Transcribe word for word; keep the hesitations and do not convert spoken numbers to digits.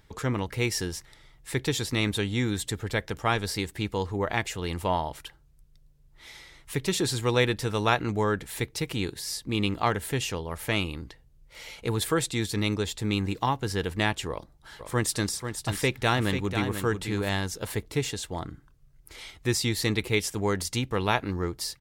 criminal cases, fictitious names are used to protect the privacy of people who were actually involved. Fictitious is related to the Latin word fictitius, meaning artificial or feigned. It was first used in English to mean the opposite of natural. For instance, For instance a fake diamond, a fake would, diamond be referred would be referred to as a fictitious one. This use indicates the word's deeper Latin roots,